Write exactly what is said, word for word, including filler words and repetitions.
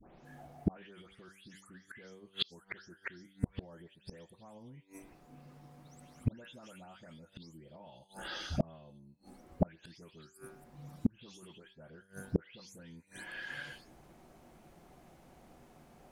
Either the first two Creek shows or Trick or Treat before I get to Tales of Halloween. And that's not a knock on this movie at all. Um, I just think those are just a little bit better. There's something